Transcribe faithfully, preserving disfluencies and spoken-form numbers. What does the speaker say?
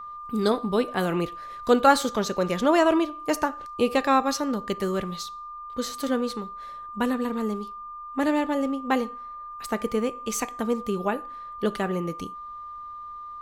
No voy a dormir. Con todas sus consecuencias. No voy a dormir, ya está. ¿Y qué acaba pasando? Que te duermes. Pues esto es lo mismo. Van a hablar mal de mí. Van a hablar mal de mí, vale. Hasta que te dé exactamente igual lo que hablen de ti.